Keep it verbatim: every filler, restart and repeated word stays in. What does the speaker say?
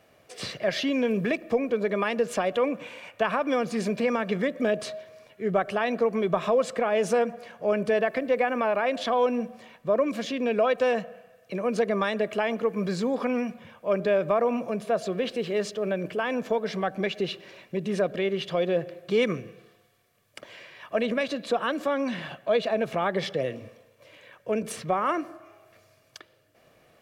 erschienenen Blickpunkt, unsere Gemeindezeitung, da haben wir uns diesem Thema gewidmet, über Kleingruppen, über Hauskreise. Und äh, da könnt ihr gerne mal reinschauen, warum verschiedene Leute in unserer Gemeinde Kleingruppen besuchen und äh, warum uns das so wichtig ist. Und einen kleinen Vorgeschmack möchte ich mit dieser Predigt heute geben. Und ich möchte zu Anfang euch eine Frage stellen. Und zwar,